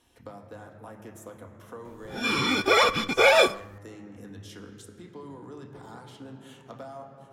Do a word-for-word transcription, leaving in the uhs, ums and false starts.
about that like it's like a program thing in the church. The people who are really passionate about